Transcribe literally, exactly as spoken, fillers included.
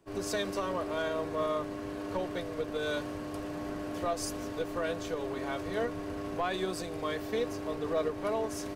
At the same time, I am uh, coping with the thrust differential we have here by using my feet on the rudder pedals.